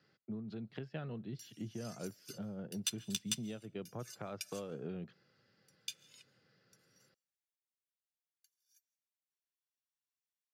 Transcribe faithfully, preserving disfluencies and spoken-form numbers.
Nun sind Christian und ich hier als äh, inzwischen siebenjährige Podcaster äh,